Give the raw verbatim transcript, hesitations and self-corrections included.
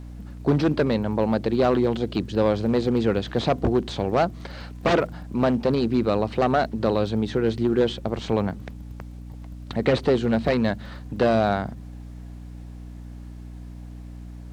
conjuntament amb el material i els equips de les demés emissores que s'ha pogut salvar, per mantenir viva la flama de les emissores lliures a Barcelona. Aquesta és una feina de